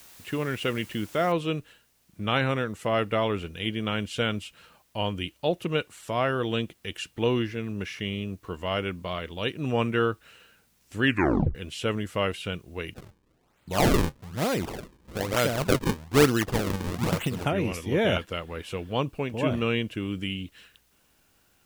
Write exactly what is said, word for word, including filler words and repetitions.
two hundred seventy-two thousand nine hundred five dollars and eighty-nine cents on the Ultimate Firelink Explosion Machine provided by Light and Wonder, three dollars and seventy-five cents weight. Wow, nice. That's a good repair. Nice, if you want to look yeah. at it that way. So one point two million dollars to the